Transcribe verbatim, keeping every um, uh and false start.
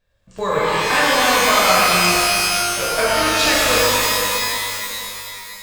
forward. I kind of want to, uh, I want to check with